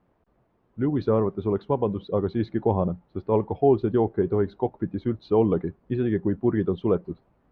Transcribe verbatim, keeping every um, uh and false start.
Lewise arvates oleks vabandus aga siiski kohane, sest alkohoolseid jooke ei tohiks kokpitis üldse ollagi, isegi kui purgid on suletud.